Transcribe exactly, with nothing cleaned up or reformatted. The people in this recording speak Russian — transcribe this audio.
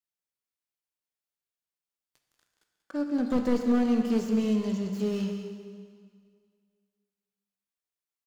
Как нападают маленькие змеи на людей?